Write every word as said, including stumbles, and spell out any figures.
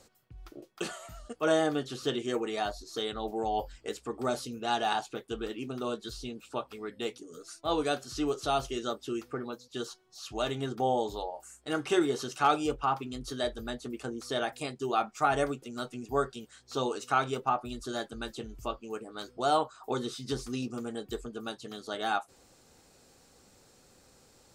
But I am interested to hear what he has to say, and overall, it's progressing that aspect of it, even though it just seems fucking ridiculous. Well, we got to see what Sasuke's up to. He's pretty much just sweating his balls off. And I'm curious, is Kaguya popping into that dimension because he said, I can't do it, I've tried everything, nothing's working, so is Kaguya popping into that dimension and fucking with him as well? Or does she just leave him in a different dimension and it's like, ah,